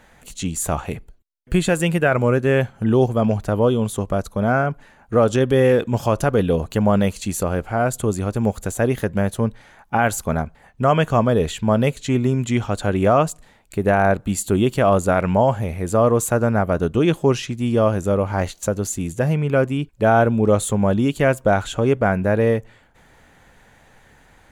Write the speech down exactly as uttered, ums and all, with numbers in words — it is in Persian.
جی صاحب. پیش از اینکه در مورد لوح و محتوای اون صحبت کنم، راجع به مخاطب لوح که مانکجی صاحب هست توضیحات مختصری خدمتتون عرض کنم. نام کاملش مانکجی لیمجی هاتاریاست که در بیست و یک آذر ماه هزار و صد و نود و دو خورشیدی یا هزار و هشتصد و سیزده میلادی در مورا سومالی، یکی از بخش‌های بندر